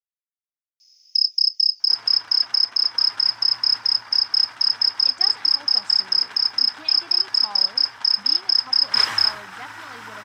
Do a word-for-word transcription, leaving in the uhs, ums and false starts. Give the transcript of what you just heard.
It doesn't help us to move. We can't get any taller. Being a couple inches taller definitely would